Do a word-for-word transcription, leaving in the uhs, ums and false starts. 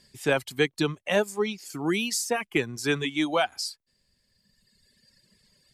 theft victim every three seconds in the U S